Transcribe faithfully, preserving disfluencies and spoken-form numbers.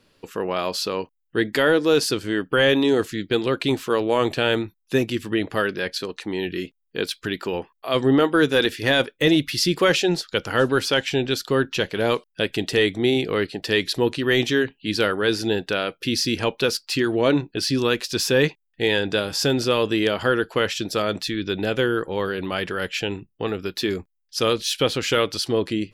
for a while. So regardless of if you're brand new or if you've been lurking for a long time, thank you for being part of the Exfil community. It's pretty cool. Uh, remember that if you have any P C questions, we've got the hardware section in Discord. Check it out. You can tag me or you can tag Smokey Ranger. He's our resident uh, P C help desk tier one, as he likes to say, and uh, sends all the uh, harder questions on to the Nether or in my direction, one of the two. So special shout out to Smokey.